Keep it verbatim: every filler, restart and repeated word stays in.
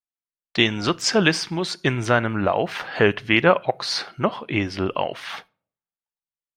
Den Sozialismus in seinem Lauf hält weder Ochs noch Esel auf.